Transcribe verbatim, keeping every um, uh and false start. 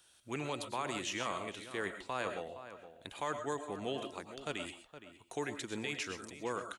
When one's body is young, it is very pliable, and hard work will mold it like putty, according to the nature of the work.